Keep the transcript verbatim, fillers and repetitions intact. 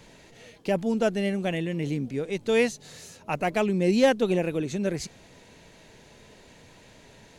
que apunta a tener un Canelones limpio. Esto es atacar lo inmediato, que es la recolección de residuos.